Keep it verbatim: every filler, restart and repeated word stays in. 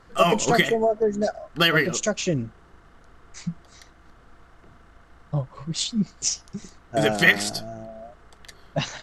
The oh, construction okay. workers know. There we construction. go. Oh, shit. Is it fixed? Uh,